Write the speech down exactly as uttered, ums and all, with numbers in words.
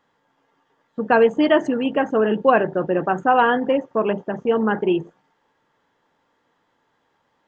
Su cabecera se ubica sobre el puerto, pero pasaba antes por la estación matriz.